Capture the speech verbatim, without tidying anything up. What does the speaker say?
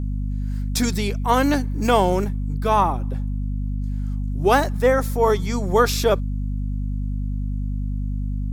to the unknown God. What therefore you worship